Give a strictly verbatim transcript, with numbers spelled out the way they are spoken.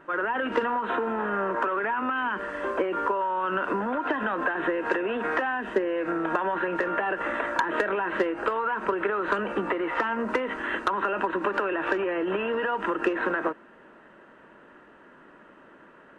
Guardar, hoy tenemos un programa eh, con muchas notas eh, previstas, eh, vamos a intentar hacerlas eh, todas porque creo que son interesantes. Vamos a hablar por supuesto de la Feria del Libro porque es una cosa